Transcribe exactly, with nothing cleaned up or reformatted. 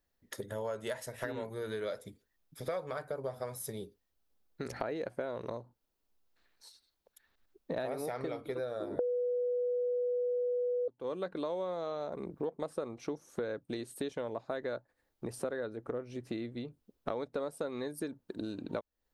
اللي هو دي احسن حاجه امم. موجوده دلوقتي، فتقعد معاك اربع خمس سنين. حقيقة فعلا اه. يعني خلاص يا عم لو ممكن كده. برضو كنت اقول لك اللي هو نروح مثلا نشوف بلاي ستيشن ولا حاجة، نسترجع ذكريات جي تي اي في. او انت مثلا ننزل، لو